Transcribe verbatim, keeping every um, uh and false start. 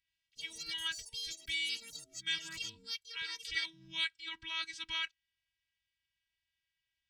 You want to be memorable. I don't care what your blog is about.